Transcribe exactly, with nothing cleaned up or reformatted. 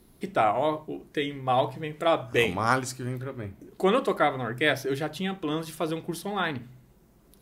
E tá, ó, tem mal que vem pra bem. Males que vem pra bem. Quando eu tocava na orquestra, eu já tinha planos de fazer um curso online.